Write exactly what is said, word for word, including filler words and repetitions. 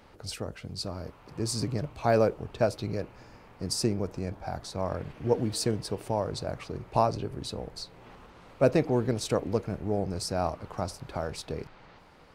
construction site. This is again a pilot. We're testing it and seeing what the impacts are. And what we've seen so far is actually positive results. But I think we're going to start looking at rolling this out across the entire state.